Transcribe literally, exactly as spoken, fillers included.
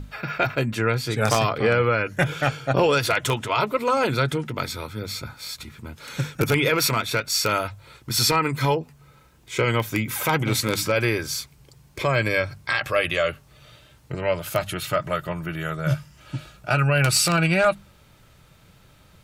Jurassic, Jurassic Park. Park, yeah, man. Oh, yes, I talk to. I've got lines. I talk to myself. Yes, uh, stupid man. But thank you ever so much. That's uh, Mister Simon Cole showing off the fabulousness that is Pioneer App Radio with a rather fatuous fat bloke on video there. Adam Rayner signing out.